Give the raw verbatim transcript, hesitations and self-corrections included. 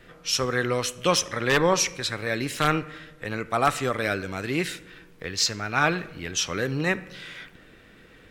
sobre los dos relevos que se realizan en el Palacio Real de Madrid, el semanal y el solemne.